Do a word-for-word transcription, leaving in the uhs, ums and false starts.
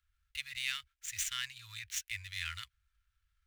ടിവെരിയ, zizanioides എന്നിവയാണ്.